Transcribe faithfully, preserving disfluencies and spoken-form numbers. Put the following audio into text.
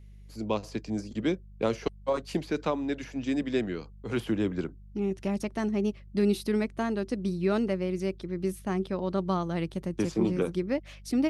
sizin bahsettiğiniz gibi. Yani şu an kimse tam ne düşüneceğini bilemiyor. Öyle söyleyebilirim. Evet, gerçekten hani dönüştürmekten de öte bir yön de verecek gibi, biz sanki oda bağlı hareket edecekmişiz Kesinlikle. gibi. Şimdi